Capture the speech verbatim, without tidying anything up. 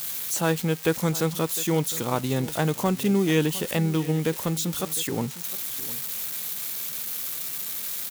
zeichnet der Konzentrationsgradient eine kontinuierliche Änderung der Konzentration.